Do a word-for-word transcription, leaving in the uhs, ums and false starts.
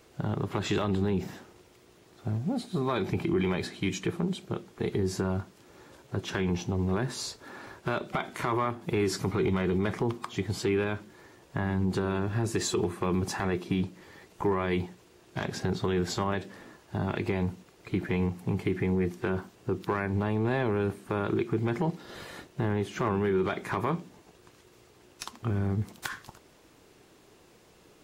uh, the flesh is underneath. So that's, I don't think it really makes a huge difference, but it is uh, a change nonetheless. Uh, back cover is completely made of metal, as you can see there, and uh, has this sort of uh, metallic-y grey accents on either side. Uh, again, keeping in keeping with uh, the brand name there of uh, Liquid Metal. Now I need to try and remove the back cover. Um,